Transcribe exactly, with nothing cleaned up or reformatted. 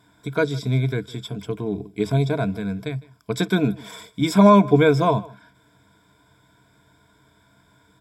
어디까지 진행이 될지 참 저도 예상이 잘 안 되는데 어쨌든 이 상황을 보면서